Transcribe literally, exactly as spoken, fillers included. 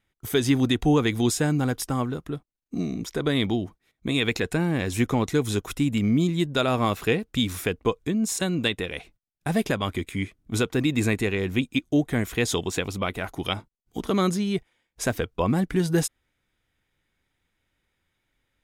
Vous faisiez vos dépôts avec vos scènes dans la petite enveloppe, là? Hum, c'était bien beau. Mais avec le temps, ce vieux compte-là vous a coûté des milliers de dollars en frais, puis vous ne faites pas une scène d'intérêt. Avec la Banque Q, vous obtenez des intérêts élevés et aucun frais sur vos services bancaires courants. Autrement dit, ça fait pas mal plus de